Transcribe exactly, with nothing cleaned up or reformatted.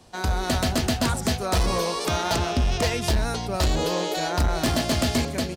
Rasga tua roupa, beijando tua boca.